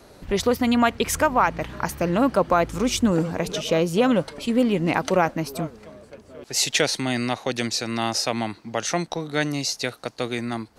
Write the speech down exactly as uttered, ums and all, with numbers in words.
Пришлось нанимать экскаватор. Остальное копают вручную, расчищая землю с ювелирной аккуратностью. Сейчас мы находимся на самом большом кургане из тех, которые нам